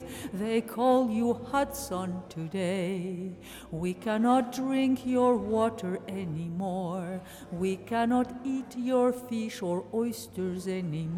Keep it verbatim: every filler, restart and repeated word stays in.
They call you Hudson today. We cannot drink your water anymore. We cannot eat your fish or oysters anymore.